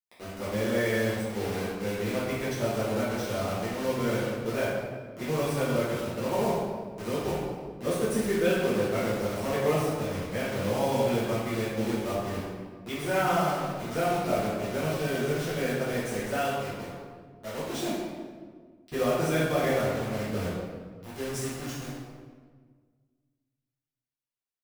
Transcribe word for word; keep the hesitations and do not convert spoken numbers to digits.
מקבל משכורת, ואם הטיקט שלך זה עבודה קשה, אם הוא לא, אתה יודע, אם הוא לא עושה עבודה קשה, אתה לא ברור, זה לא פה. לא ספציפית ברקוד, אגב, זה נכון לכל השחקנים, כן? זה לא רלוונטי לקוריאוגרפיה. אם זה המותג, זה מה שאתה מייצג, זה הארטי. תעבוד קשה. כאילו, אל תזהב בהגנה, כמו אני מדבר. אוקיי, זה קשה.